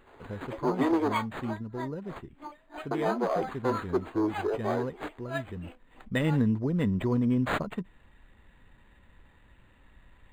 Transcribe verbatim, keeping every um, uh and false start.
Her surprise is an unseasonable levity, for the only effect of them doing so is a general explosion. Men and women joining in such a